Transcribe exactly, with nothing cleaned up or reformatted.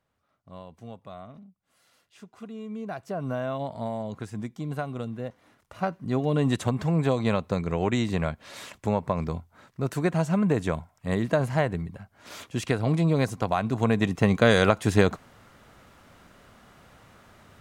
어, 붕어빵. 슈크림이 낫지 않나요? 어, 글쎄, 느낌상 그런데, 팥, 요거는 이제 전통적인 어떤 그런 오리지널 붕어빵도. 너 두 개 다 사면 되죠? 예, 일단 사야 됩니다. 주식회사 홍진경에서 더 만두 보내드릴 테니까요. 연락주세요.